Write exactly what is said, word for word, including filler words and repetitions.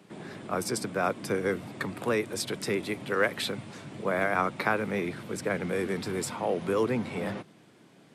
I was just about to complete a strategic direction where our academy was going to move into this whole building here.